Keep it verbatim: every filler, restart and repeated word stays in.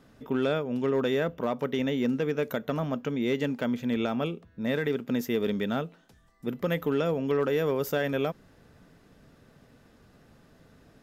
உங்களுடைய ப்ராப்பர்ட்டியினை எந்தவித கட்டணம் மற்றும் ஏஜென்ட் கமிஷன் இல்லாமல் நேரடி விற்பனை செய்ய விரும்பினால் விற்பனைக்குள்ள உங்களுடைய விவசாய நிலம்